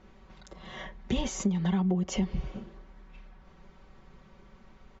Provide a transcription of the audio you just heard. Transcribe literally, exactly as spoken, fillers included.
песня на работе